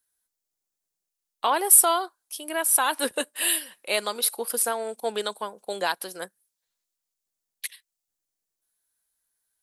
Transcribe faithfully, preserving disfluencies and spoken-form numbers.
Olha só, que engraçado. É, nomes curtos não combinam com, com gatos, né?